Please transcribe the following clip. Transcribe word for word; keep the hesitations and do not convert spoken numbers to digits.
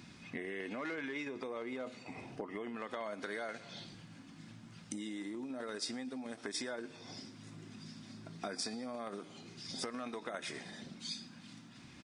Eh, no lo he leído todavía porque hoy me lo acaba de entregar, y un agradecimiento muy especial al señor Fernando Calle.